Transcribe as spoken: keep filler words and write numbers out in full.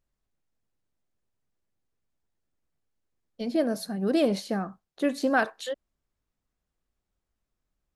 甜甜的酸有点像，就起码汁